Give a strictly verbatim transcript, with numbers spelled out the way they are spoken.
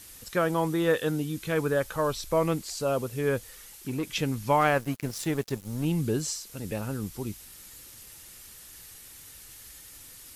What's going on there in the U K with our correspondence, uh, with her election via the Conservative members? Only about one hundred forty